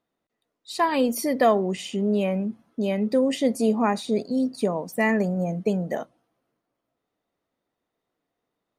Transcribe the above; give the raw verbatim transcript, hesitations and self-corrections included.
上一次的五十年年都市计画是一九三零年定的